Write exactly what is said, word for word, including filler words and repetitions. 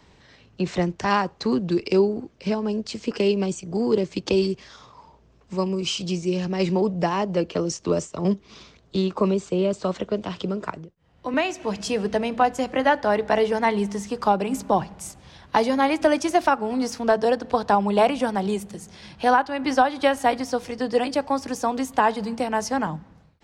enfrentar tudo, eu realmente fiquei mais segura, fiquei, vamos dizer, mais moldada àquela situação e comecei a só frequentar a arquibancada. O meio esportivo também pode ser predatório para jornalistas que cobrem esportes. A jornalista Letícia Fagundes, fundadora do portal Mulheres Jornalistas, relata um episódio de assédio sofrido durante a construção do estádio do Internacional.